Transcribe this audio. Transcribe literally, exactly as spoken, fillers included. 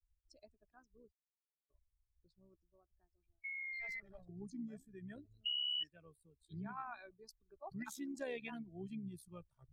это как раз был то есть мы вот была такая тоже 오직 예수 되면 제자로서 я без подготовки 불신자에게는 오직 예수가 답